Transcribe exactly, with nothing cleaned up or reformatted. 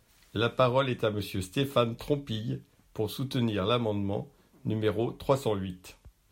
La parole est à Monsieur Stéphane Trompille, pour soutenir l'amendement numéro trois cent huit.